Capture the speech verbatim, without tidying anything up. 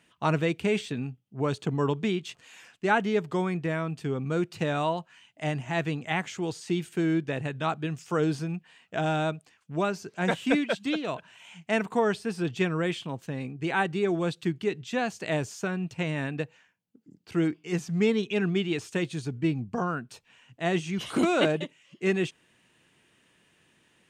on a vacation was to Myrtle Beach. The idea of going down to a motel and having actual seafood that had not been frozen uh, was a huge deal. And of course, this is a generational thing. The idea was to get just as suntanned through as many intermediate stages of being burnt as you could in a